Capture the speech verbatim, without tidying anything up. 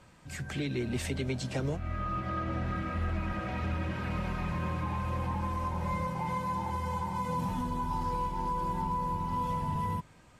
Cupler l'effet des médicaments.